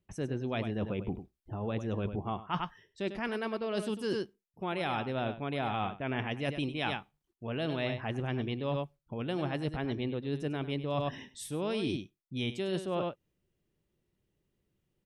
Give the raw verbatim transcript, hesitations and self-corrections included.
设这是外资的回补，好，外资的回补哈，好，所以看了那么多的数字，看掉啊，对吧？看掉啊，当然还是要定调。我认为还是盘整偏多，我认为还是盘整偏多，就是震荡偏多，所以也就是说。